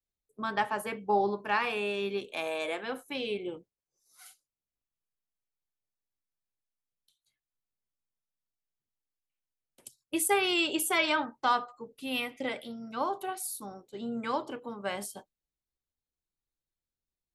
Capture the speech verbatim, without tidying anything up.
mandar fazer bolo para ele. Era, meu filho. Isso aí, isso aí é um tópico que entra em outro assunto, em outra conversa.